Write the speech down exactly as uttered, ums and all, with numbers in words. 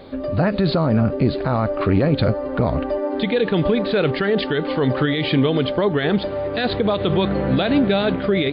That designer is our Creator God. To get a complete set of transcripts from Creation Moments programs, ask about the book Letting God Create